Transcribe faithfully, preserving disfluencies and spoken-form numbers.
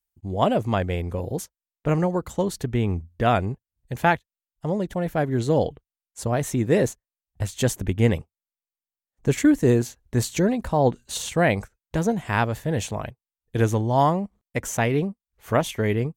one of my main goals, but I'm nowhere close to being done. In fact, I'm only twenty-five years old, so I see this as just the beginning. The truth is, this journey called strength doesn't have a finish line. It is a long, exciting, frustrating,